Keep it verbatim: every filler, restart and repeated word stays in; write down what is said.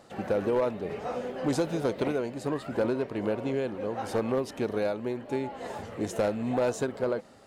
Hospital de Wander. Muy satisfactorio también que son hospitales de primer nivel, ¿no? Que son los que realmente están más cerca a la